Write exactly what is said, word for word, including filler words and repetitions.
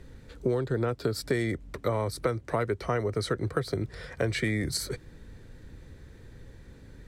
warned her not to stay, uh, spend private time with a certain person, and she's